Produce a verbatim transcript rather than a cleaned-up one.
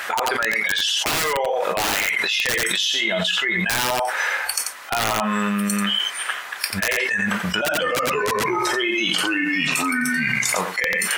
how to make a squirrel like the shape you see on screen now, um, made in Blender three D. Okay.